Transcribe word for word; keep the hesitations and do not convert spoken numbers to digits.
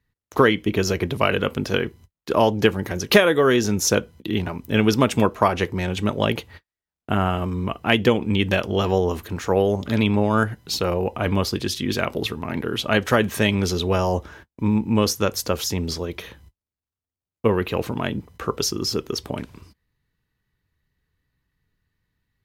great because I could divide it up into all different kinds of categories and set, you know, and it was much more project management like. Um, I don't need that level of control anymore, so I mostly just use Apple's reminders. I've tried Things as well. M- most of that stuff seems like overkill for my purposes at this point.